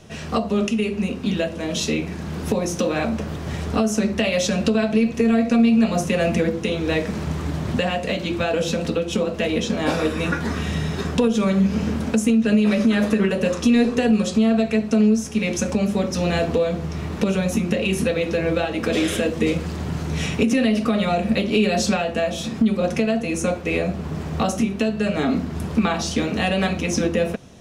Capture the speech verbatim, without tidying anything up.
Abból kilépni illetlenség. Folysz tovább. Az, hogy teljesen tovább léptél rajta, még nem azt jelenti, hogy tényleg. De hát egyik város sem tudott soha teljesen elhagyni. Pozsony. A szimpla német nyelvterületet kinőtted, most nyelveket tanulsz, kilépsz a komfortzónádból. Pozsony szinte észrevétlenül válik a részeddé. Itt jön egy kanyar, egy éles váltás. Nyugat-kelet, észak-dél. Azt hitted, de nem. Más jön. Erre nem készültél fel.